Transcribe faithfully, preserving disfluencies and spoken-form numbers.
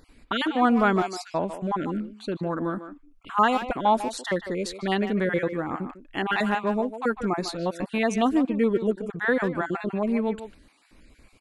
I am one by myself, one, said Mortimer, high up an awful staircase commanding a burial ground, and I have a whole clerk to myself, and he has nothing to do but look at the burial ground and what he will do.